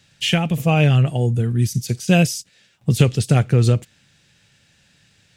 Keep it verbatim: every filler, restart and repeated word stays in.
Shopify on all their recent success. Let's hope the stock goes up.